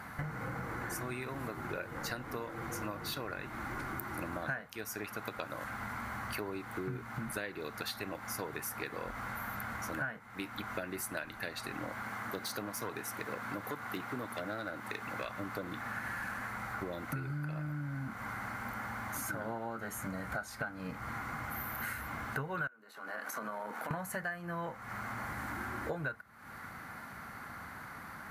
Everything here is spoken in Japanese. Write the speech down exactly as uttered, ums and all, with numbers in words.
そういう音楽がちゃんとその将来そのまあ楽器をする人とかの教育材料としてもそうですけど、その一般リスナーに対してもどっちともそうですけど残っていくのかななんていうのが本当に不安というか。うーん、そうですね、確かにどうなるんでしょうね。そのこの世代の音楽